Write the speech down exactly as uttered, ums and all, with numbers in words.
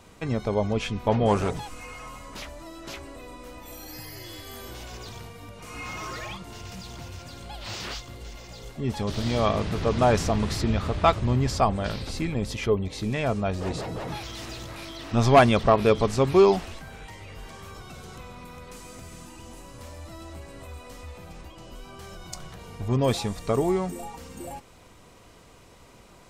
это вам очень поможет. Видите, вот у нее это одна из самых сильных атак, но не самая сильная. Есть еще у них сильнее одна здесь. Название, правда, я подзабыл. Выносим вторую.